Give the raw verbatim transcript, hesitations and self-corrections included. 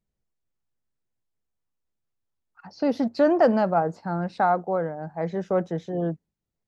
所以是真的那把枪杀过人，还是说只是